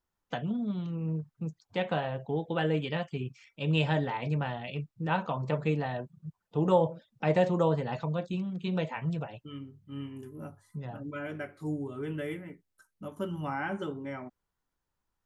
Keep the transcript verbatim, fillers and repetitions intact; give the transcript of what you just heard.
tỉnh chắc là của của Bali vậy đó, thì em nghe hơi lạ nhưng mà em đó, còn trong khi là thủ đô, bay tới thủ đô thì lại không có chuyến chuyến bay thẳng như vậy. Ừ, ừ, đúng rồi. Dạ. Mà đặc thù ở bên đấy này, nó phân hóa giàu nghèo